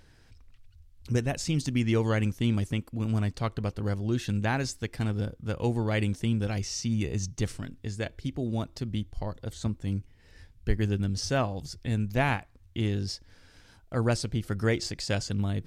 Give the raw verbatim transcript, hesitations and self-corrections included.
But that seems to be the overriding theme. I think when, when I talked about the revolution, that is the kind of the, the overriding theme that I see as different, is that people want to be part of something bigger than themselves. And that is a recipe for great success, in my